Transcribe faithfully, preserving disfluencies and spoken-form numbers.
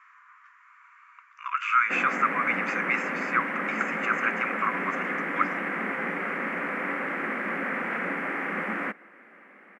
Ну вот что, еще с тобой увидимся вместе все, и сейчас хотим в руку сходить в гости.